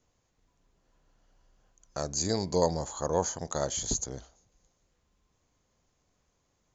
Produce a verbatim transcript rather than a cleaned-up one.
один дома в хорошем качестве